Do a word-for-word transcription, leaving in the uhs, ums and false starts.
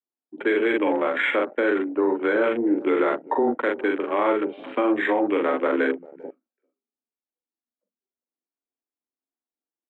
enterré dans la chapelle d'Auvergne de la cocathédrale Saint-Jean de la Valette.